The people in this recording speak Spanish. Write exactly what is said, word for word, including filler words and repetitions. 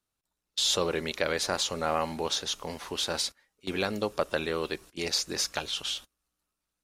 sobre mi cabeza sonaban voces confusas y blando pataleo de pies descalzos.